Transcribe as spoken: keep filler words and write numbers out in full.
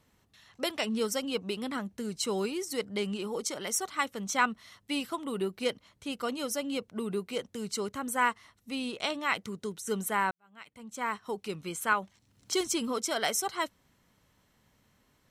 Bên cạnh nhiều doanh nghiệp bị ngân hàng từ chối duyệt đề nghị hỗ trợ lãi suất hai phần trăm vì không đủ điều kiện, thì có nhiều doanh nghiệp đủ điều kiện từ chối tham gia vì e ngại thủ tục rườm rà và ngại thanh tra hậu kiểm về sau. Chương trình hỗ trợ lãi suất hai